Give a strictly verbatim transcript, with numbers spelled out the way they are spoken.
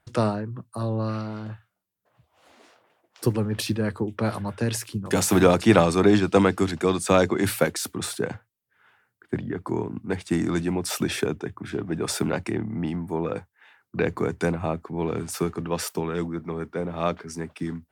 time, ale tohle mi přijde jako úplně amatérský, no. Já jsem viděl nějaký názory, že tam jako říkal docela jako i facts prostě, který jako nechtějí lidi moc slyšet, jakože viděl jsem nějaký mím, vole, kde jako je ten hák, vole, jsou jako dva stoly, u jednoho je ten hák s někým